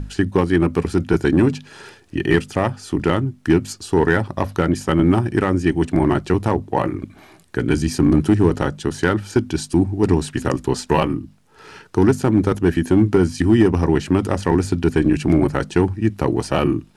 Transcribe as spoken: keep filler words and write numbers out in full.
ሲጓዙ የነበሩ ስደተኞች የኤርትራ፣ ሱዳን፣ ግብጽ፣ ሶሪያ፣ አፍጋኒስታንና ኢራን ዜጎች መሆናቸው ታውቋል። ከነዚህ ስምንቱ ህይወታቸው ሲያልፍ ስድስቱ ወደ ሆስፒታል ተወስደዋል። ከሁለት ሳምንታት በፊትም በዚሁ የባህር ወሽመጥ አስራ ሁለት ስደተኞች መሞታቸው ይታወሳል።